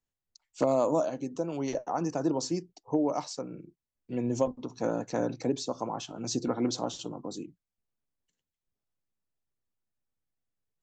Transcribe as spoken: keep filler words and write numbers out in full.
فرائع جدا. وعندي تعديل بسيط، هو احسن من نيفالدو ك... ك... كلبس رقم عشرة. انا نسيت له كان لبس عشرة مع البرازيل.